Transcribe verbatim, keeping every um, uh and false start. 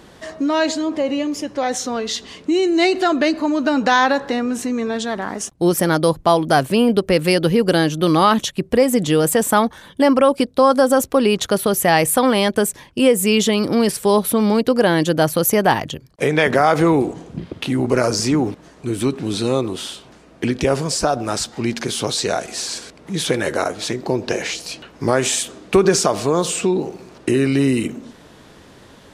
Nós não teríamos situações, e nem também como Dandara temos em Minas Gerais. O senador Paulo Davim, do P V do Rio Grande do Norte, que presidiu a sessão, lembrou que todas as políticas sociais são lentas e exigem um esforço muito grande da sociedade. É inegável que o Brasil, nos últimos anos, ele tem avançado nas políticas sociais. Isso é inegável, sem conteste. Mas todo esse avanço, ele